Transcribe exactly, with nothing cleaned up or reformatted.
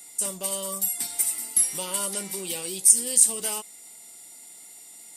上榜，妈们不要一直抽到。